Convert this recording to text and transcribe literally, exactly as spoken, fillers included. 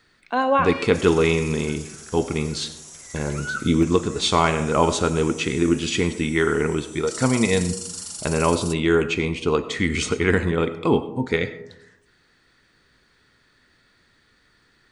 Oh, wow. They kept delaying the openings, and you would look at the sign, and then all of a sudden they would change. They would just change the year, and it would be like coming in, and then all of a sudden the year had changed to like two years later, and you're like, oh, okay.